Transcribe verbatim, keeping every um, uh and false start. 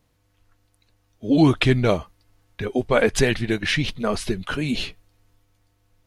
Ruhe, Kinder, der Opa erzählt wieder Geschichten aus dem Krieg.